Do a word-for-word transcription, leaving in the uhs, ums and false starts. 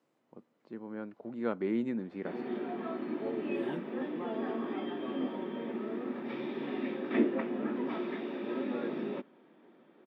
어찌 보면 고기가 메인인 음식이라.